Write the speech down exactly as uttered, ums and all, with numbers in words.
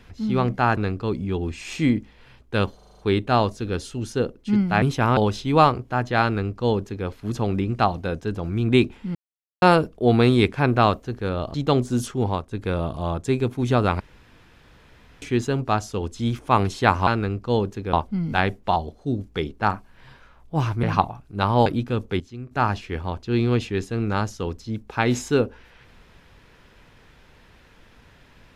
希望大家能够有序的回到这个宿舍去打影响。我希望大家能够这个服从领导的这种命令。嗯、那我们也看到这个激动之处哈，这个呃这个副校长，学生把手机放下，他能够这个、嗯、来保护北大。哇，美好！然后一个北京大学哈，就因为学生拿手机拍摄。